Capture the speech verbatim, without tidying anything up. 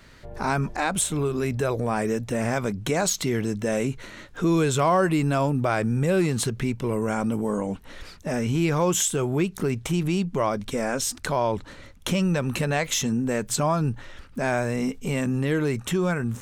I'm absolutely delighted to have a guest here today who is already known by millions of people around the world. Uh, he hosts a weekly T V broadcast called Kingdom Connection that's on uh, in nearly two hundred